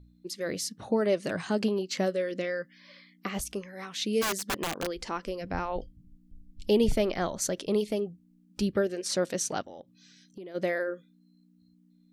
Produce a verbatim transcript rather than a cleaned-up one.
It's very supportive. They're hugging each other. They're asking her how she is, but not really talking about anything else, like anything deeper than surface level. You know, they're